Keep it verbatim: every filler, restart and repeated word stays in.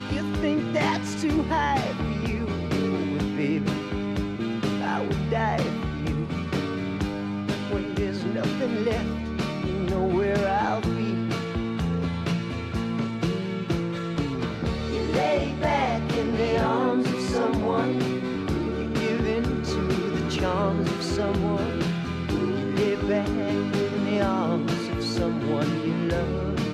You think that's too high for you? Well, baby, I would die for you. When there's nothing left, you know where I'll be. You lay back in the arms of someone. You give in to the charms of someone. You lay back in the arms of someone you love.